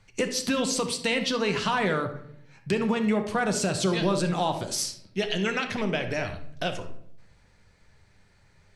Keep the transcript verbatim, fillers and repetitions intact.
it's still substantially higher than when your predecessor yeah. was in office. Yeah, and they're not coming back down, ever.